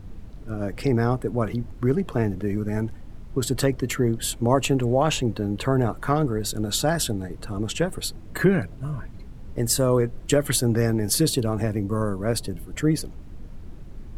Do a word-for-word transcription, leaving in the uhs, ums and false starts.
uh, it came out that what he really planned to do then was to take the troops, march into Washington, turn out Congress, and assassinate Thomas Jefferson. Good night. And so it, Jefferson then insisted on having Burr arrested for treason.